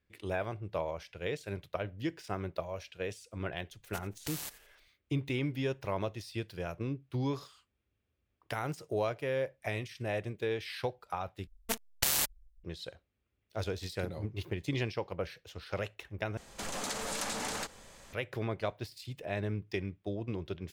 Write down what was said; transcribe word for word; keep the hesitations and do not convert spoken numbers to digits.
leibenden Dauerstress, einen total wirksamen Dauerstress einmal einzupflanzen, indem wir traumatisiert werden durch ganz arge, einschneidende, schockartige Nüsse. Also es ist ja genau. nicht medizinisch ein Schock, aber so Schreck, ein ganz Schreck, wo man glaubt, es zieht einem den Boden unter den